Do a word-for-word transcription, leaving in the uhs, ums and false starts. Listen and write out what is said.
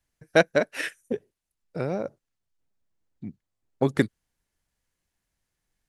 آه، ممكن.